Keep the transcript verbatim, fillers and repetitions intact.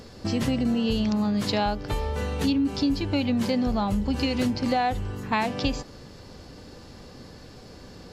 bölümü yayınlanacak. yirmi ikinci bölümden olan bu görüntüler herkes